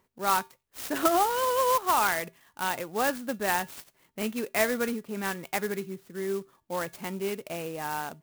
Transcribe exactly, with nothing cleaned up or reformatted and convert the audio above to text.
rocked so hard. Uh, it was the best. Thank you, everybody who came out and everybody who threw or attended a uh,